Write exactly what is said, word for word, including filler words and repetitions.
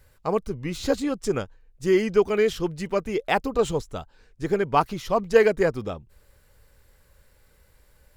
আমার তো বিশ্বাসই হচ্ছে না যে এই দোকানে সবজিপাতি এতটা সস্তা, যেখানে বাকি সব জায়গাতে এত দাম!